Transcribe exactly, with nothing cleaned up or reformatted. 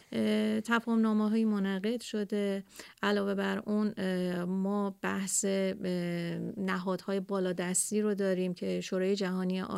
تفاهم نامه های منعقد شده. علاوه بر اون ما بحث نهادهای بالادستی رو داریم که شورای جهانی